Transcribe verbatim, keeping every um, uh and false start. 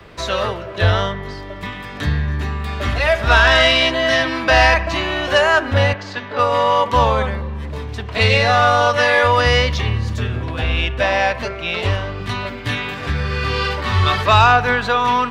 So dumps, they're flying them back to the Mexico border to pay all their wages to wait back again. My father's own